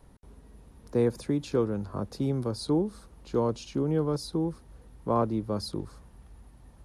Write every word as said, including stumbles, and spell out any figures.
They have three children: Hatim Wassouf, George Junior Wassouf, Wadie Wassouf.